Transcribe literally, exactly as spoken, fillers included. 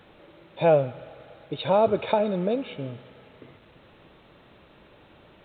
Herr, ich habe keinen Menschen.